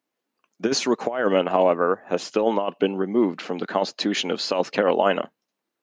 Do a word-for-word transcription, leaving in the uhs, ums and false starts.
This requirement, however, has still not been removed from the Constitution of South Carolina.